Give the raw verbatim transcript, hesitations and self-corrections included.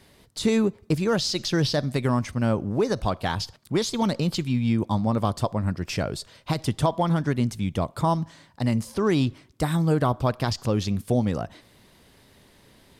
Two, if you're a six or a seven figure entrepreneur with a podcast, we actually want to interview you on one of our top one hundred shows. Head to top one hundred interview dot com. And then three, download our podcast closing formula.